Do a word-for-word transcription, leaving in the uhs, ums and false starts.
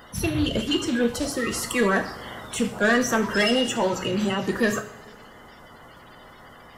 A heated rotisserie skewer to burn some drainage holes in here because